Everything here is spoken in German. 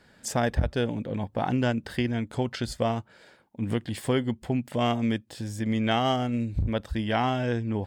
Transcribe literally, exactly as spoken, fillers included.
Zeit hatte und auch noch bei anderen Trainern, Coaches war und wirklich vollgepumpt war mit Seminaren, Material,